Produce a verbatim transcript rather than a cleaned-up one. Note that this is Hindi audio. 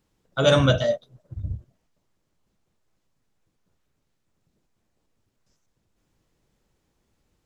अगर हम बताएं तो।